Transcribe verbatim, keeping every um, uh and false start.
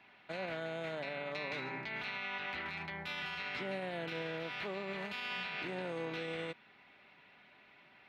Jennifer, you